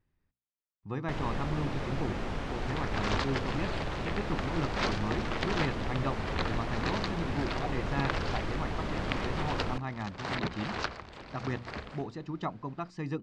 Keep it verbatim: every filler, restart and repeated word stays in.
Với vai trò tham mưu cho Chính phủ, Bộ Kế hoạch và Đầu tư cho biết sẽ tiếp tục nỗ lực đổi mới, quyết liệt, hành động để hoàn thành tốt các nhiệm vụ đã đề ra tại kế hoạch phát triển kinh tế xã hội năm hai nghìn không trăm mười chín. Đặc biệt, Bộ sẽ chú trọng công tác xây dựng